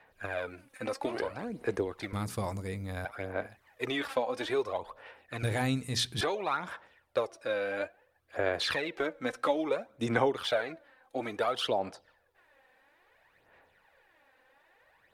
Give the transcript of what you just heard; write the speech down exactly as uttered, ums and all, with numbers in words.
Um, en dat komt dan hè, door klimaatverandering. Uh, uh, in ieder geval, het is heel droog. En de Rijn is zo laag dat uh, uh, schepen met kolen die nodig zijn om in Duitsland